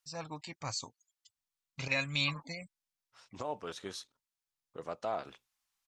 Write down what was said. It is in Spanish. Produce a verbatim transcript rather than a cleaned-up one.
Es algo que pasó. Realmente, No, pero es que es, fue fatal.